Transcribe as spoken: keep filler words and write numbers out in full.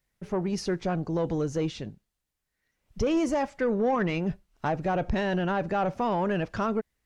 for research on globalization. Days after warning, I've got a pen and I've got a phone, and if Congress